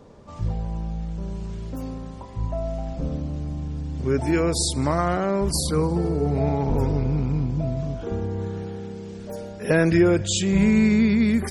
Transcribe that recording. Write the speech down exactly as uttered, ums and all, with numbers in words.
With your smile so warm and your cheeks